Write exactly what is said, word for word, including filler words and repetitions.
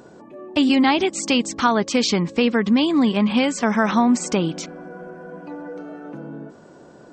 A United States politician favored mainly in his or her home state.